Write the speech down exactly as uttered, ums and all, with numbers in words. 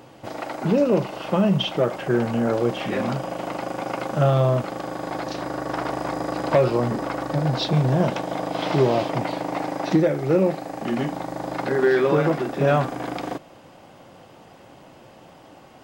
little fine structure in there, which yeah. uh, puzzling. I haven't seen that too often. See that little? Mm-hmm. Very, very low altitude. Yeah.